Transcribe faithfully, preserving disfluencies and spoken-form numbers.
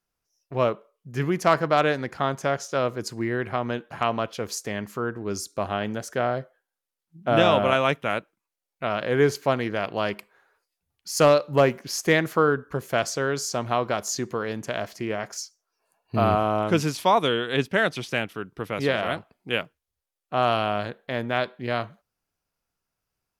What did we talk about it in the context of it's weird how much how much of Stanford was behind this guy? No, uh, but I like that. Uh, it is funny that like so like Stanford professors somehow got super into F T X because hmm. um, his father, his parents are Stanford professors, yeah. right? Yeah. Uh, and that, yeah.